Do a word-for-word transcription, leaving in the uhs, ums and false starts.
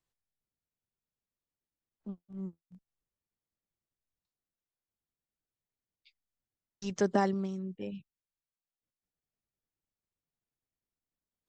Mm, y totalmente.